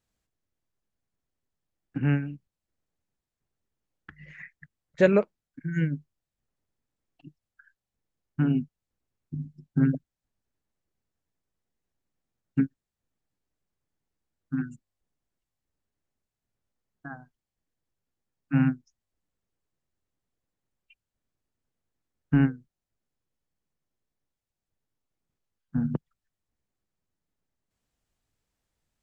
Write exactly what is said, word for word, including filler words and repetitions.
हम्म। चलो। हम्म। हम्म। हम्म। हम्म। हम्म। हाँ। हम्म। हम्म। हम्म।